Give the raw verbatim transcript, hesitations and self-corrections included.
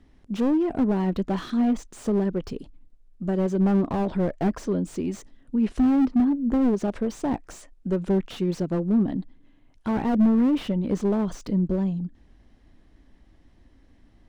Julia arrived at the highest celebrity, but as among all her excellencies we find not those of her sex, the virtues of a woman, our admiration is lost in blame.